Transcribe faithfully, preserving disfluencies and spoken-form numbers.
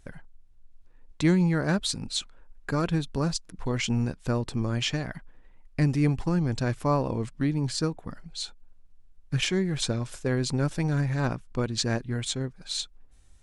During your absence, God has blessed the portion that fell to my share, and the employment I follow of breeding silkworms. Assure yourself there is nothing I have but is at your service.